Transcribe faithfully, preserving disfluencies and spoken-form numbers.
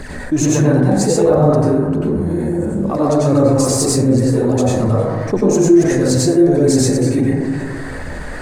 üzülenler, size anlattığım aracılar vasıtasıyla bizlere ulaşanlar çok üzülmüşler. Size de böyle sizin gibi